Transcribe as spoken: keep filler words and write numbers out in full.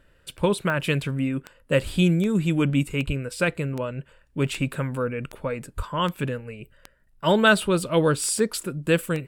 post-match interview that he knew he would be taking the second one, which he converted quite confidently. L M S was our sixth different